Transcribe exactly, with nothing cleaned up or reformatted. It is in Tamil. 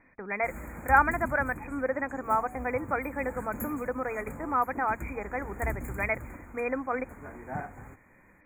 உள்ளனர். ராமநாதபுரம் மற்றும் விருதுநகர் மாவட்டங்களில் பள்ளிகளுக்கு மட்டும் விடுமுறை அளித்து மாவட்ட ஆட்சியர்கள் உத்தரவிட்டுள்ளனர். மேலும் பள்ளி